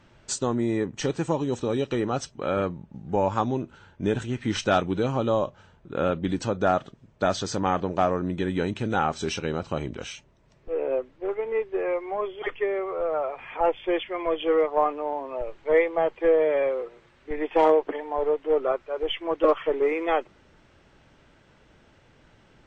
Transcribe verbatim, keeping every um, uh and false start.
اسلامی چه اتفاقی افتاد؟ آیا قیمت با همون نرخی که پیشتر بوده حالا بلیط ها در دسترس مردم قرار میگیره یا اینکه نه افزایش قیمت خواهیم داشت؟ ببینید موضوعی که هستش به موجب قانون قیمت بلیط هواپیما رو دولت درش مداخله ای نداره.